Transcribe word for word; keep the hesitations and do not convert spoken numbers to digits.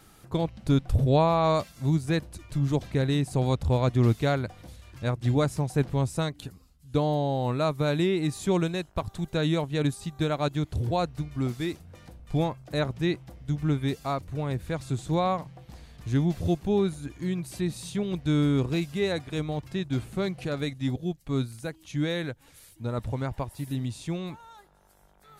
cinquante-trois, vous êtes toujours calés sur votre radio locale R D W A cent sept point cinq dans la vallée et sur le net partout ailleurs via le site de la radio w w w point r d w a point f r. Ce soir, je vous propose une session de reggae agrémentée de funk avec des groupes actuels dans la première partie de l'émission.